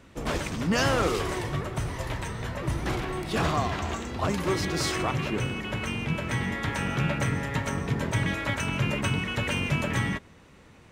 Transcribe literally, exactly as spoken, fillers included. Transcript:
But no! Yeah, mindless distraction.